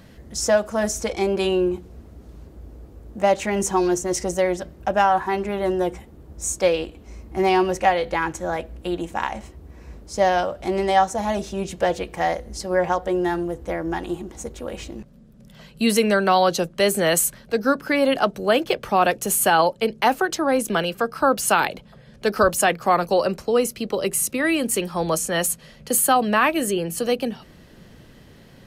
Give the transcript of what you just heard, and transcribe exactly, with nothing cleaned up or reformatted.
so close to ending veterans homelessness, because there's about one hundred in the state, and they almost got it down to like eighty-five. So, and then they also had a huge budget cut, so we were helping them with their money situation. Using their knowledge of business, the group created a blanket product to sell in effort to raise money for Curbside. The Curbside Chronicle employs people experiencing homelessness to sell magazines so they can